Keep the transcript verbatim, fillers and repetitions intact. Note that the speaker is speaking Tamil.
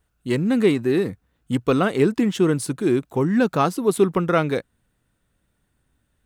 என்னங்க இது! இப்பல்லாம் ஹெல்த் இன்சூரன்ஸுக்கு கொள்ள காசு வசூல் பண்றாங்க.